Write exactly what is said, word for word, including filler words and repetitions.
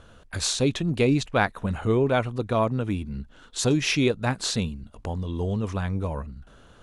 As Satan gazed back when hurled out of the Garden of Eden, so she at that scene upon the lawn of Llangorren.